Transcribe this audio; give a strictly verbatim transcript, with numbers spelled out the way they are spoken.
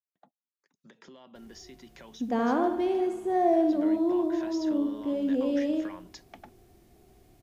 The club and the city coast Da it's a very park festival on the ocean front.